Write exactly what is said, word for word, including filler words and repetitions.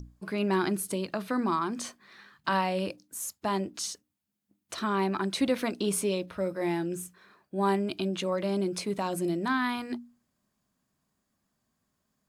Green Mountain State of Vermont. I spent time on two different E C A programs, one in Jordan in two thousand nine